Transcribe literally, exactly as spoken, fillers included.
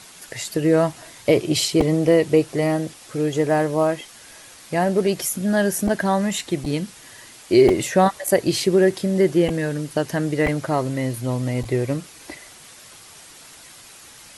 sıkıştırıyor. E, iş yerinde bekleyen projeler var. Yani böyle ikisinin arasında kalmış gibiyim. E, şu an mesela işi bırakayım da diyemiyorum. Zaten bir ayım kaldı mezun olmaya diyorum.